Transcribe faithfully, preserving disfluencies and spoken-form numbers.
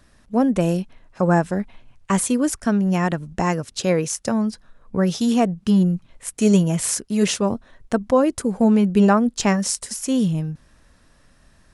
One day, however, as he was coming out of a bag of cherry stones, where he had been stealing as usual, the boy to whom it belonged chanced to see him.